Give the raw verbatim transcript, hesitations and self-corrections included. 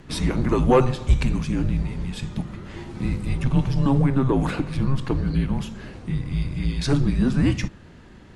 sean graduales y que no sean en, en ese tope. Eh, eh, yo creo que es una buena labor que hicieron los camioneros y eh, eh, esas medidas de hecho.